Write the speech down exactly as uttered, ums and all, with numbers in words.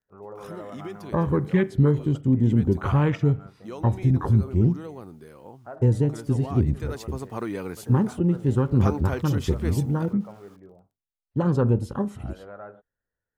Ach, und jetzt möchtest du diesem Gekreische auf den Grund gehen? Er setzte sich ebenfalls hin. Meinst du nicht, wir sollten heute Nacht noch in der Wiese bleiben? Langsam wird es auffällig.